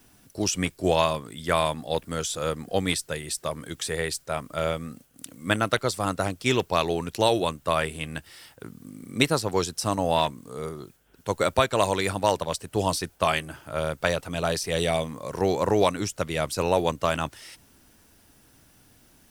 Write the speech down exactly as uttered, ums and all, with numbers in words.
Kusmikua ja olet myös ö, omistajista yksi heistä. Ö, mennään takaisin vähän tähän kilpailuun nyt lauantaihin. Mitä sä voisit sanoa? Ö, paikalla oli ihan valtavasti tuhansittain ö, päijäthämeläisiä ja ru- ruoan ystäviä siellä lauantaina.